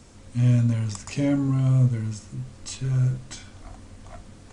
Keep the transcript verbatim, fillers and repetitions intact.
And there's the camera, there's the jet.